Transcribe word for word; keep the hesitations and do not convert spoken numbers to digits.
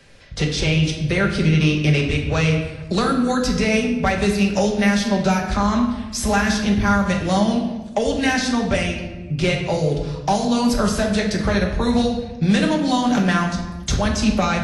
to change their community in a big way. Learn more today by visiting oldnational.com slash empowerment loan. Old National Bank, get old. All loans are subject to credit approval. Minimum loan amount twenty-five